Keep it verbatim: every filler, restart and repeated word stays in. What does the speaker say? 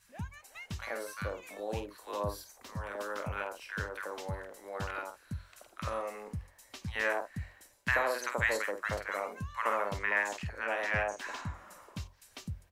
because the leaf was whatever, I'm not sure if they're worn or not. Um, yeah, that was just the face I printed on, put on a match that I had.